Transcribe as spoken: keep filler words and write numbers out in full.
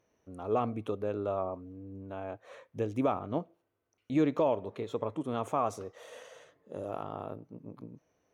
all'ambito del, mh, del divano. Io ricordo che soprattutto nella fase uh,